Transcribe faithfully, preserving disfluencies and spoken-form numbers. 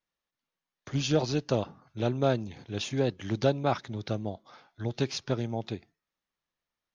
Plusieurs États, l'Allemagne, la Suède, le Danemark notamment, l'ont expérimenté.